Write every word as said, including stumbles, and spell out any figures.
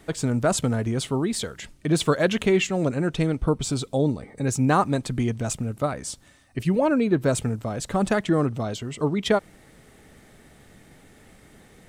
and investment ideas for research. It is for educational and entertainment purposes only, and is not meant to be investment advice. If you want or need investment advice, contact your own advisors or reach out